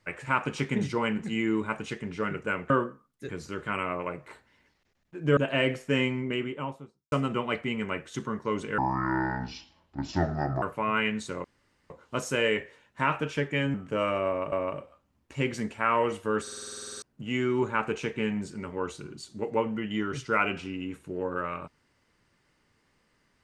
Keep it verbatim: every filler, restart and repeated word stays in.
like half the chickens join with you, half the chickens join with them, because they're kind of like they're the egg thing. Maybe also some of them don't like being in like super enclosed areas, but some of them are fine. So let's say half the chicken, the uh, pigs and cows versus you, half the chickens and the horses. What what would be your strategy for? Uh,